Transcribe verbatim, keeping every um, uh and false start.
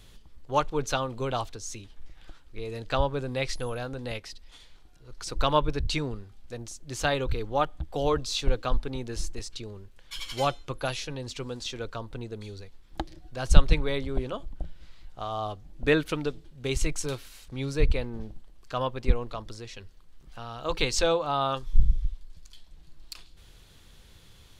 What would sound good after C? Okay, then come up with the next note and the next. So come up with a tune. Then decide, okay, what chords should accompany this this tune? What percussion instruments should accompany the music? That's something where you you know uh, build from the basics of music and come up with your own composition. Uh, okay, so uh,